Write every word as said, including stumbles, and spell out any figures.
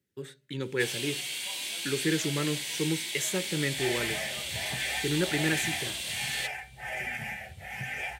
y no puede salir. Los seres humanos somos exactamente iguales. En una primera cita,